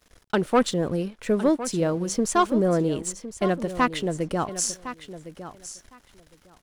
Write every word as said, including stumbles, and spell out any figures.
Unfortunately, Trivulzio was himself a Milanese and of the faction of the Guelphs.